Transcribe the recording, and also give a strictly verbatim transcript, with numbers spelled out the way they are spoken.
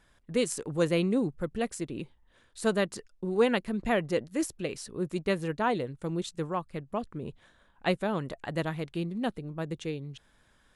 This was a new perplexity, so that when I compared this place with the desert island from which the roc had brought me, I found that I had gained nothing by the change.